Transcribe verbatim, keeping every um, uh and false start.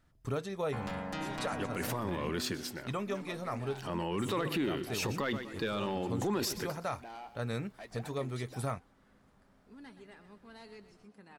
브라질과의 경기 실제やっぱりファンは嬉しいですね。이런 경기에서는 아무래도 あのウルトラ Q 初回ってあのゴメスって하다라는 벤투 감독의 구상